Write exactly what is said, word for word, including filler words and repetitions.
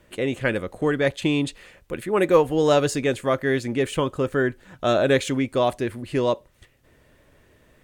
any kind of a quarterback change. But if you want to go Will Levis against Rutgers and give Sean Clifford uh, an extra week off to heal up,